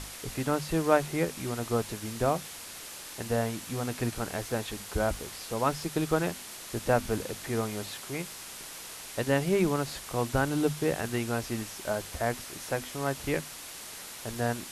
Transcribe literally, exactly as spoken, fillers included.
If you don't see it right here, you want to go to Window, and then you want to click on Essential Graphics. So once you click on it, the tab will appear on your screen, and then here you want to scroll down a little bit, and then you're going to see this uh, text section right here, and then